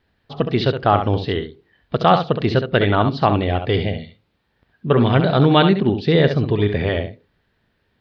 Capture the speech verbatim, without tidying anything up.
प्रतिशत कारणों से पचास प्रतिशत परिणाम सामने आते हैं। ब्रह्मांड अनुमानित रूप से असंतुलित है।